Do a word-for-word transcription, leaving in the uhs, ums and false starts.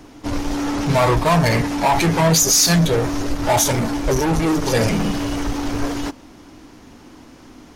Marugame occupies the center of an alluvial plain.